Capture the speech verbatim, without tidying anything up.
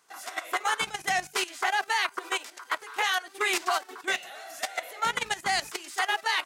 Say my name is M C, shout out back to me. At the count of three, one, two, three. Say my name is M C, shout out back